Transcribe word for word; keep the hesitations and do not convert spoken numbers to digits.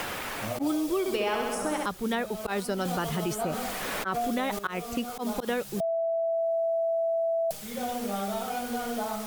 কোনবোৰ বেয়া উৎসই আপোনাৰ উপাৰ্জনত বাধা দিছে? আপোনাৰ আৰ্থিক সম্পদৰ